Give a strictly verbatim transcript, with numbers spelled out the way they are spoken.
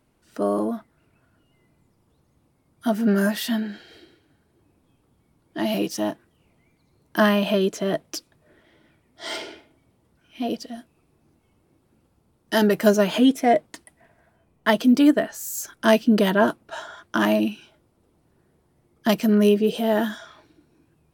full of emotion. I hate it. I hate it. Hate it. And because I hate it, I can do this. I can get up. I I can leave you here